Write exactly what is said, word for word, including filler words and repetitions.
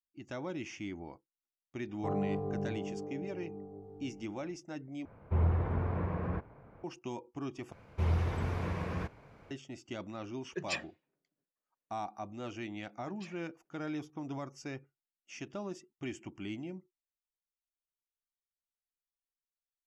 и товарищи его, придворные католической веры, издевались над ним, что против личности обнажил шпагу, а обнажение оружия в королевском дворце считалось преступлением